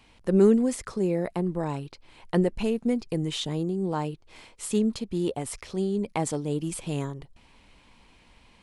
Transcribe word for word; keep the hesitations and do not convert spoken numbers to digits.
The moon was clear and bright, and the pavement in the shining light seemed to be as clean as a lady's hand.